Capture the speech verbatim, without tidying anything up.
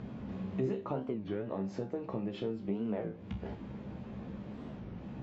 Is it contingent on certain conditions being met?